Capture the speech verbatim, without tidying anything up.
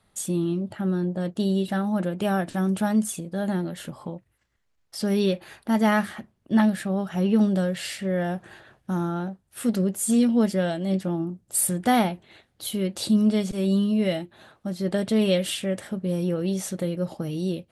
行他们的第一张或者第二张专辑的那个时候，所以大家还那个时候还用的是呃复读机或者那种磁带去听这些音乐，我觉得这也是特别有意思的一个回忆。